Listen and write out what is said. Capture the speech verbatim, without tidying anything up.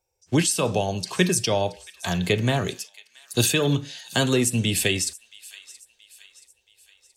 which saw Bond quit his job and get married. The film and Lazenby faced